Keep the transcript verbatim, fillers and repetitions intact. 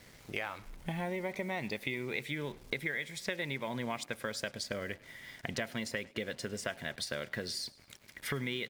Yeah, I highly recommend. If you if you if you're interested and you've only watched the first episode, I definitely say give it to the second episode, because for me